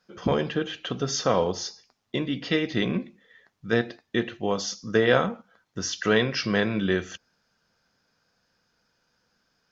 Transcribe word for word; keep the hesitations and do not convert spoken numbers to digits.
It pointed to the south, indicating that it was there the strange man lived.